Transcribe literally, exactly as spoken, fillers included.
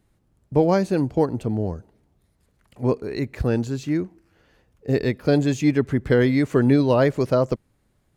But why is it important to mourn? Well, it cleanses you. It, it cleanses you to prepare you for new life without the